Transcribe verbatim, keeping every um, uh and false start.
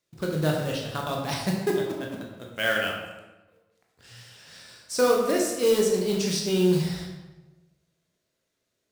put the definition. How about that? Fair enough. So this is an interesting